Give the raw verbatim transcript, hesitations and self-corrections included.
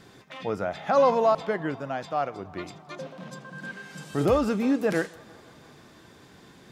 was a hell of a lot bigger than I thought it would be. For those of you that are